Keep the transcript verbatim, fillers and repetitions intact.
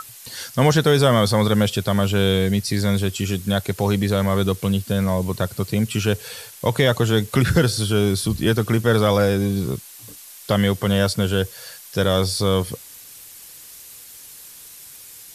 No môže to byť zaujímavé, samozrejme ešte tam má, že mid-season, že čiže nejaké pohyby zaujímavé doplniť ten, alebo takto tým, čiže OK, akože Clippers, že sú, je to Clippers, ale tam je úplne jasné, že teraz v